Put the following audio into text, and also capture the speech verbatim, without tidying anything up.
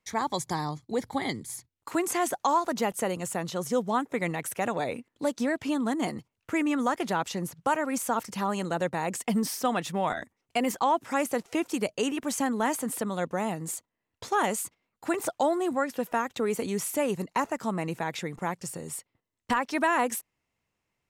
Travel style with Quince. Quince has all the jet-setting essentials you'll want for your next getaway, like European linen, premium luggage options, buttery soft Italian leather bags, and so much more. And is all priced at fifty to eighty percent less than similar brands. Plus, Quince only works with factories that use safe and ethical manufacturing practices. Pack your bags